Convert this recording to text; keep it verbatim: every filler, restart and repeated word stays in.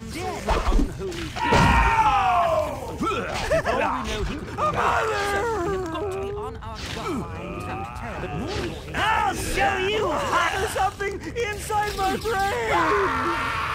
Dead. Unholy. Oh! Before we know who could be back, so we have got to be on our guard. But more, I'll show you how something inside my brain.